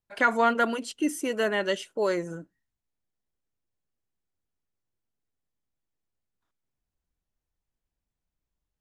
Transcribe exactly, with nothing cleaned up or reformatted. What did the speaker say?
Que a avó anda muito esquecida, né, das coisas.